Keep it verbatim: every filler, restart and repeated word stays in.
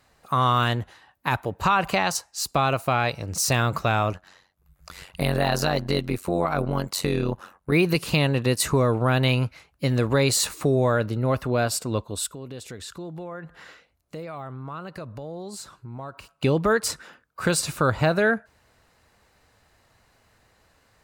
on Apple Podcasts, Spotify, and SoundCloud. And as I did before, I want to read the candidates who are running in the race for the Northwest Local School District School Board. They are Monica Bowles, Mark Gilbert, Christopher Heather,